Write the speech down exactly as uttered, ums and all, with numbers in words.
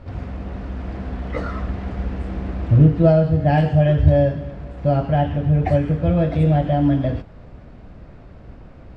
ઋતુ આવે છે, ઝાડ ફળે છે, તો આપણે આટલું ફેરું પલટું કરવું હોય તે માટે આ મંડપ